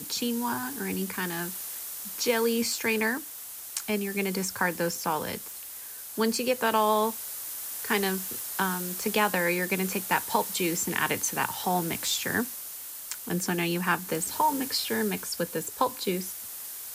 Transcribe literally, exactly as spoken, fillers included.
quinoa or any kind of jelly strainer, and you're going to discard those solids. Once you get that all kind of um, together, you're going to take that pulp juice and add it to that hull mixture. And so now you have this hull mixture mixed with this pulp juice.